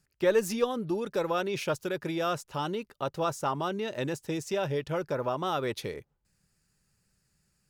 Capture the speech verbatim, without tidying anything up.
Chalazion દૂર કરવાની શસ્ત્રક્રિયા સ્થાનિક અથવા સામાન્ય એનેસ્થેસિયા હેઠળ કરવામાં આવે છે.